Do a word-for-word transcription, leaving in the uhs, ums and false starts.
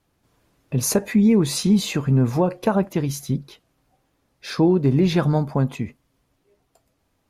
Elle s'appuyait aussi sur une voix caractéristique, chaude et légèrement pointue.